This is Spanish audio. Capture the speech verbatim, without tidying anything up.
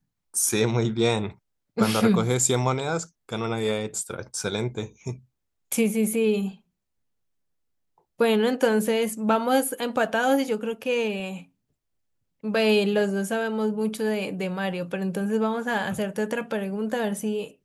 Sí, muy bien. Cuando recoges cien monedas, gana una vida extra. Excelente. Sí, sí, sí. Bueno, entonces vamos empatados y yo creo que ve, los dos sabemos mucho de, de Mario, pero entonces vamos a hacerte otra pregunta a ver si